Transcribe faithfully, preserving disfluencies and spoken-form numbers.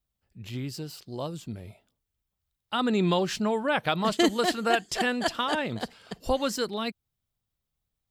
Jesus loves me. I'm an emotional wreck. I must have listened to that ten times. What was it like?